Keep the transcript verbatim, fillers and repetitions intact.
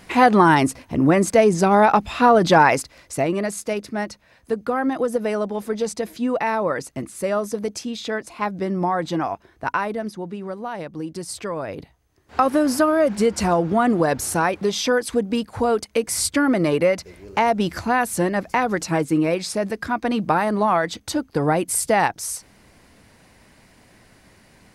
Headlines, and Wednesday Zara apologized, saying in a statement, the garment was available for just a few hours and sales of the T-shirts have been marginal. The items will be reliably destroyed. Although Zara did tell one website the shirts would be, quote, exterminated, Abby Klassen of Advertising Age said the company by and large took the right steps.